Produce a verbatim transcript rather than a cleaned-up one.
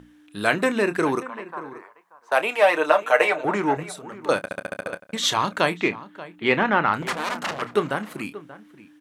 லண்டன்ல இருக்கிற ஒரு சனி ஞாயிறு எல்லாம் கடையை மூடிடுவோம்னு சொன்னப்ப ஷாக் ஆயிட்டேன். ஏன்னா நான் அந்த மட்டும் தான் ஃப்ரீ.